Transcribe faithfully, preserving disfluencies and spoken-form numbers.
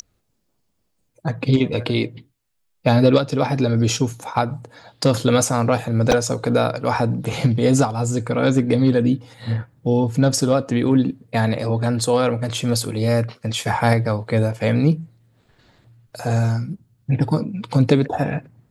اكيد اكيد. يعني دلوقتي الواحد لما بيشوف حد طفل مثلا رايح المدرسة وكده، الواحد بي- بيزعل على الذكريات الجميلة دي. وفي نفس الوقت بيقول يعني هو كان صغير، ما كانش فيه مسؤوليات، ما كانش فيه حاجة وكده، فاهمني؟ آه. انت كنت كنت بتحب